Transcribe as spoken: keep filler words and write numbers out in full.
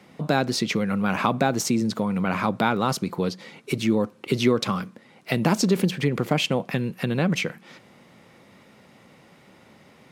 bad the situation, no matter how bad the season's going, no matter how bad last week was, it's your it's your time. And that's the difference between a professional and, and an amateur.